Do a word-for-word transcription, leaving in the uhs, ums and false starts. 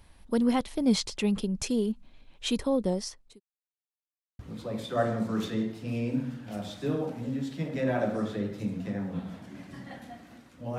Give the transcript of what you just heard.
When we had finished drinking tea, she told us to... Looks like starting with verse eighteen. Uh, still, you just can't get out of verse eighteen, can we?